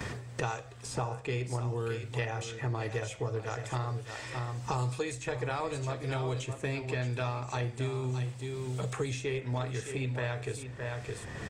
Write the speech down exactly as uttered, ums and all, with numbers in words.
Southgate, one word, dash, mi dash weather dot com. Um, please check it out and let me know what you think, and uh, I do appreciate and want your feedback. Is